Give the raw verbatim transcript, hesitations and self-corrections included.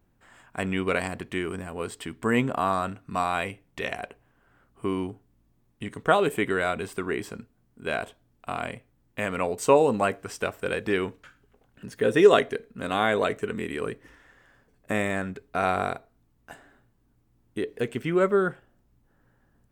I knew what I had to do, and that was to bring on my dad, who you can probably figure out is the reason that I am an old soul and like the stuff that I do. It's because he liked it, and I liked it immediately. And, uh, it, like, if you ever,